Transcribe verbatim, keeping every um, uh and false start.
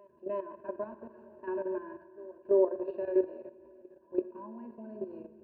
Now, I brought this out of my drawer to show you. We always want to use